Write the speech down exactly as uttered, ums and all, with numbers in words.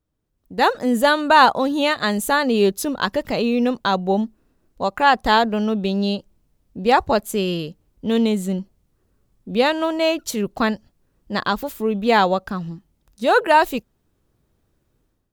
Dɛm ndzɛmba a ohia ansaana yetum akeka eyinom abom wɔ krataa do no bi nye: bea pɔtee no ne dzin, bea no n'ekyir kwan, na afofor bi a wɔka ho. Geography